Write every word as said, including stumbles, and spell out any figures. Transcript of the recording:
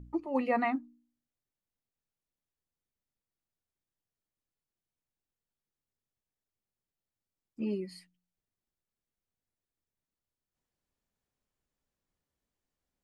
In Puglia, né? Isso.